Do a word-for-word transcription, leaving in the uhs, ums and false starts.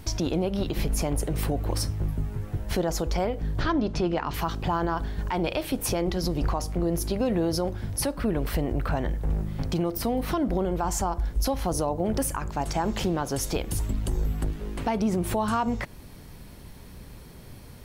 Die Energieeffizienz im Fokus. Für das Hotel haben die T G A-Fachplaner eine effiziente sowie kostengünstige Lösung zur Kühlung finden können. Die Nutzung von Brunnenwasser zur Versorgung des Aquatherm-Klimasystems. Bei diesem Vorhaben